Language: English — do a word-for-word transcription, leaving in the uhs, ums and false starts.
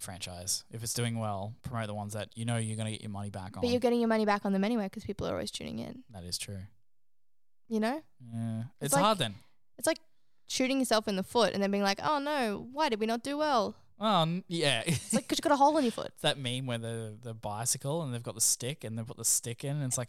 franchise. If it's doing well, promote the ones that you know you're going to get your money back on. But you're getting your money back on them anyway because people are always tuning in. That is true. You know? Yeah. It's, it's like, hard then. It's like shooting yourself in the foot and then being like, oh no, why did we not do well? Oh, yeah. It's like because you got a hole in your foot. It's that meme where the, the bicycle and they've got the stick and they put the stick in and it's like,